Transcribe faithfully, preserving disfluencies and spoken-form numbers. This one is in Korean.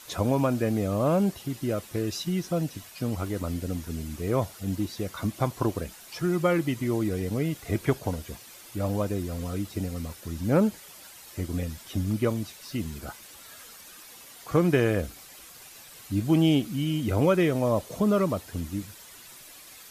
정오만 되면 티비 앞에 시선 집중하게 만드는 분인데요. 엠비씨의 간판 프로그램 출발 비디오 여행의 대표 코너죠. 영화 대 영화의 진행을 맡고 있는 개그맨 김경식 씨입니다. 그런데 이분이 이 영화 대 영화 코너를 맡은 지